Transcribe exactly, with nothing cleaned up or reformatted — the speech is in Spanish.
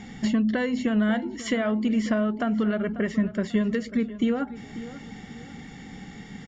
En la narración tradicional se ha utilizado tanto la representación descriptiva